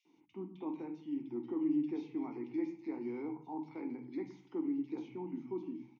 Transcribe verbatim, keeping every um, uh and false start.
Toute tentative de communication avec l'extérieur entraîne l'excommunication du fautif.